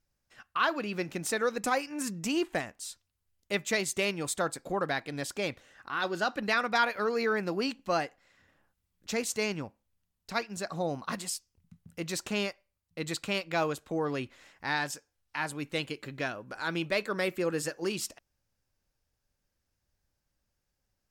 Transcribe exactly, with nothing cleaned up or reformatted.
I would even consider the Titans' defense if Chase Daniel starts at quarterback in this game. I was up and down about it earlier in the week, but Chase Daniel, Titans at home, I just, it just can't, it just can't go as poorly as, as we think it could go. I mean, Baker Mayfield is at least